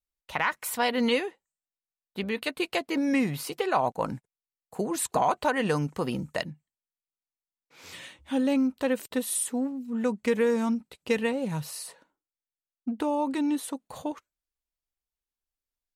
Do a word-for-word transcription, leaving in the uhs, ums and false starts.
Krax, vad är det nu? Du brukar tycka att det är musigt i ladugården. Kor ska ta det lugnt på vintern. Jag längtar efter sol och grönt gräs. Dagen är så kort.